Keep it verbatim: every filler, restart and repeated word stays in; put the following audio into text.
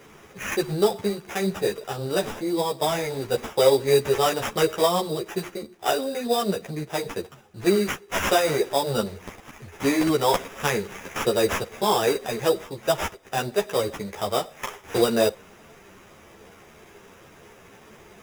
It should not be painted unless you are buying the twelve year designer smoke alarm, which is the only one that can be painted. These say on them, do not paint, so they supply a helpful dust and decorating cover for when they're